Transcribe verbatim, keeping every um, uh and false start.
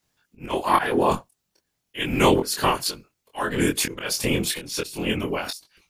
no Iowa, and no Wisconsin are going to be the two best teams consistently in the West.